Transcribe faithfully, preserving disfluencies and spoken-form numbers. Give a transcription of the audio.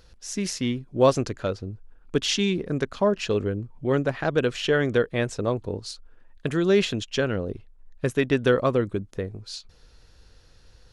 Cece wasn't a cousin, but she and the Carr children were in the habit of sharing their aunts and uncles, and relations generally, as they did their other good things.